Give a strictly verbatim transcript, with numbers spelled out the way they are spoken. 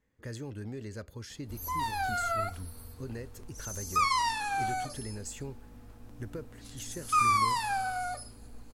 L'occasion de mieux les approcher découvre qu'ils sont doux, honnêtes et travailleurs. Et de toutes les nations, le peuple qui cherche le moins